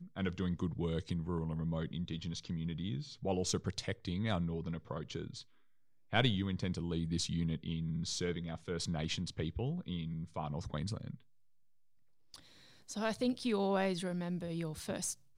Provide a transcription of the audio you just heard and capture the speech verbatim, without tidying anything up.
and of doing good work in rural and remote Indigenous communities while also protecting our northern approaches. How do you intend to lead this unit in serving our First Nations people in far north Queensland? So I think you always remember your first